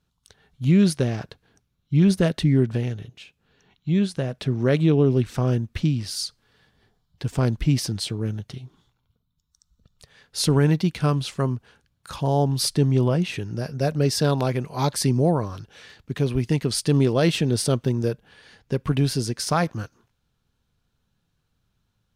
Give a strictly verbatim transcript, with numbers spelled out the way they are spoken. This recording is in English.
Use that. Use that to your advantage. Use that to regularly find peace, to find peace and serenity. Serenity comes from calm stimulation. That that may sound like an oxymoron because we think of stimulation as something that, that produces excitement.